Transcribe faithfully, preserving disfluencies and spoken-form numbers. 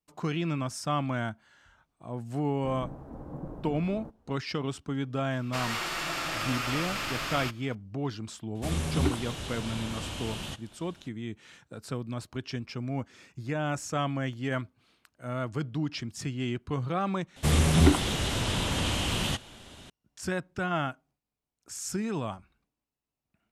вкорінена саме в тому, про що розповідає нам Біблія, яка є Божим Словом, в чому я впевнений на сто відсотків, і це одна з причин, чому я саме є ведучим цієї програми. Це та сила,